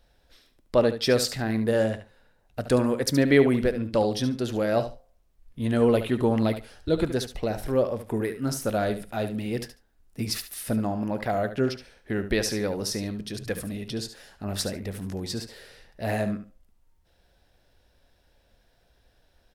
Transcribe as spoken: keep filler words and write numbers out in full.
but it just kind of, I don't know, it's maybe a wee bit indulgent as well. You know, like you're going like, look at this plethora of greatness that I've I've made. These phenomenal characters who are basically all the same but just different ages and have slightly different voices. Um,